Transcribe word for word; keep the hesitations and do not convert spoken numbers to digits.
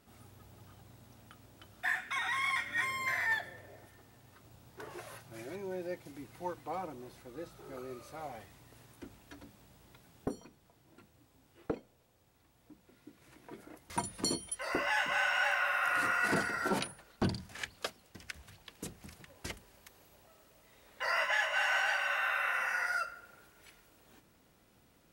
The only way that can be Fort Bottom is for this to go inside.